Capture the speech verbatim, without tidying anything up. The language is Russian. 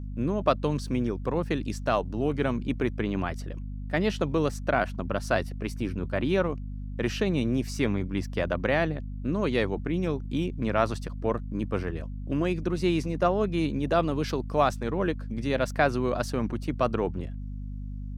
но потом сменил профиль и стал блогером и предпринимателем. Конечно, было страшно бросать престижную карьеру, решение не все мои близкие одобряли, но я его принял и ни разу с тех пор не пожалел. У моих друзей из нетологии недавно вышел классный ролик, где я рассказываю о своем пути подробнее.